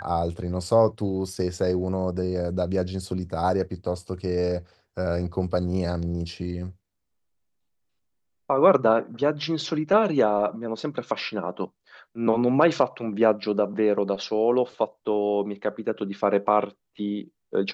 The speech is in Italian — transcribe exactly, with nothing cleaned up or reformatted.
altri. Non so tu se sei uno de da viaggi in solitaria piuttosto che, ehm, in compagnia, amici. Ma guarda, viaggi in solitaria mi hanno sempre affascinato. Non ho mai fatto un viaggio davvero da solo, ho fatto- mi è capitato di fare parti, eh, diciamo,